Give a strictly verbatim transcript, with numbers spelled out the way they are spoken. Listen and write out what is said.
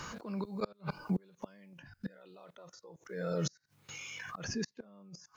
On Google we'll find there are a lot of softwares or systems